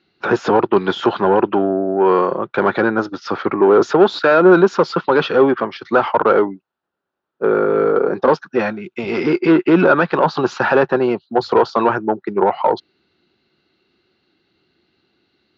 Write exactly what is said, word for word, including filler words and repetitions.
تحس برضه إن السخنة برضه كمكان الناس بتسافر له، بس بُص يعني لسه الصيف ما جاش أوي، فمش هتلاقيها حَر أوي. آآ أنت أصلًا يعني إيه إيه إيه إيه الأماكن أصلًا الساحلية تاني في مصر أصلًا الواحد ممكن يروحها أصلًا؟